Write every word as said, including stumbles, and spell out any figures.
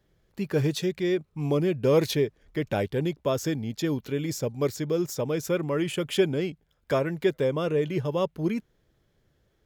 વ્યક્તિ કહે છે કે, મને ડર છે કે ટાઈટેનિક પાસે નીચે ઉતરેલી સબમર્સિબલ સમયસર મળી શકશે નહીં કારણ કે તેમાં રહેલી હવા પૂરી